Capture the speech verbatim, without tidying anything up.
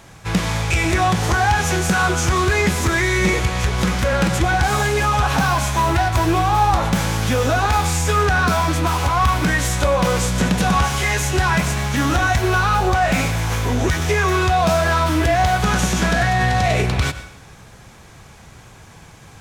In your presence I'm truly free. Prepare to dwell in your house forevermore. Your love surrounds, my heart restores. Through darkest nights you light my way. With you, Lord, I'll never stray.